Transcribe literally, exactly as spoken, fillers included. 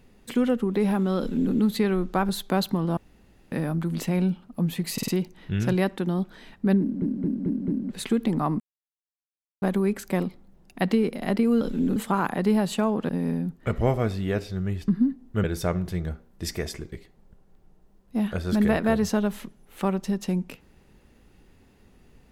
Slutter du det her med, nu, nu siger du bare på spørgsmålet om, øh, om du vil tale om succes, mm. så lærte du noget. Men beslutningen om, hvad du ikke skal, er det, er det ud fra, er det her sjovt? Øh? Jeg prøver faktisk at sige ja til det mest, mm-hmm. men med det samme tænker, det skal jeg slet ikke. Ja, altså, men hvad, hvad er det så, der får dig til at tænke,